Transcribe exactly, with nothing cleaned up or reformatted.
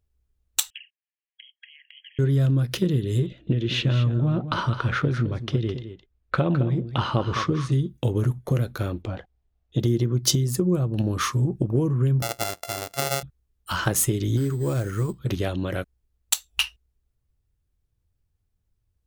Eiramizo rya Makerere nirishangwa aha kashozi Makerere, kamwe aha bushozi oburikukora Kampala. Riri bukiizi bwa bumosho bw'orurembo rwa Kampala aha seeri y'eirwariro rya Marago.